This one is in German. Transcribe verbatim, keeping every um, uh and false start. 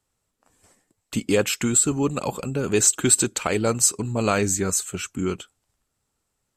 Die Erdstöße wurden auch an der Westküste Thailands und Malaysias verspürt.